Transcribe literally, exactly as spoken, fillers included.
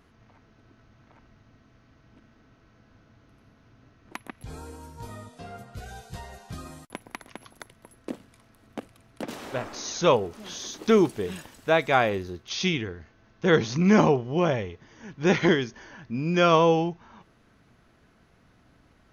That's so stupid. That guy is a cheater. There's no way. There's no